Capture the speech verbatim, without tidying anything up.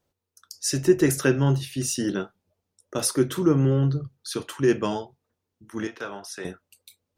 C'était extrêmement difficile, parce que tout le monde, sur tous les bancs, voulait avancer.